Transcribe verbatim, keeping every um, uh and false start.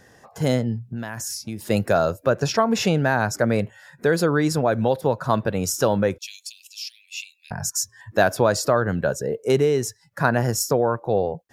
ten masks you think of. But the Strong Machine mask, I mean, there's a reason why multiple companies still make jokes off the Strong Machine masks. That's why Stardom does it. It is kind of historical